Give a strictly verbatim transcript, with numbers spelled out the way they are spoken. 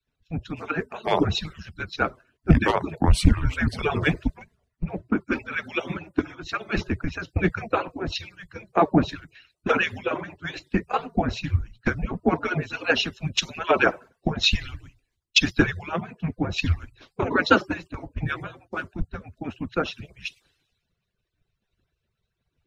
funzionare avansi giurisdicțional. De fapt, Consiliul de Regulamentului nu în regulamentele se amestecă. Se spune când al Consiliului, când a Consiliului. Dar regulamentul este al Consiliului, că nu e organizarea și funcționarea Consiliului, ci este regulamentul Consiliului. Mă rog, aceasta este opinia mea, mai putem consulta și lingviști.